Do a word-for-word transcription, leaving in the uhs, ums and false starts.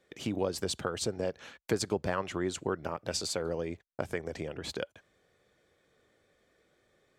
he was this person, that physical boundaries were not necessarily a thing that he understood.